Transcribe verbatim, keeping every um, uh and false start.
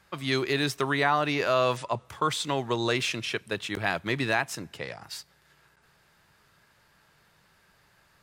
of you, it is the reality of a personal relationship that you have. Maybe that's in chaos.